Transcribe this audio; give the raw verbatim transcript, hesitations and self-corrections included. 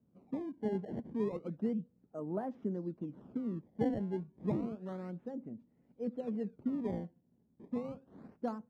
I think there's actually a, a good a lesson that we can see from this giant run-on sentence. It's as if Peter can't stop